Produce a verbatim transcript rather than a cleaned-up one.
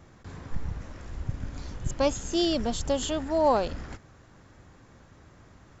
спасибо что живой